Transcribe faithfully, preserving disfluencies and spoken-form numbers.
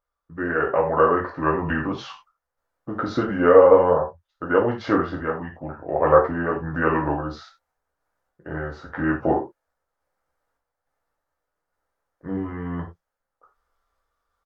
de amor a la lectura de los libros. Creo que sería, sería muy chévere, sería muy cool. Ojalá que algún día lo logres. Eh, sé que por, mm,